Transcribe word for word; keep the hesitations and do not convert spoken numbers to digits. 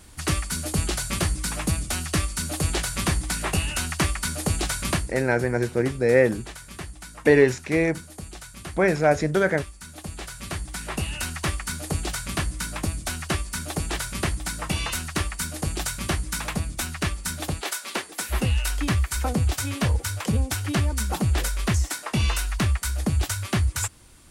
En las, en las stories de él. Pero es que, pues, o sea, siento que acá...